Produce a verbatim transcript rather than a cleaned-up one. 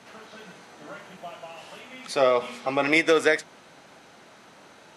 So I'm gonna need those extra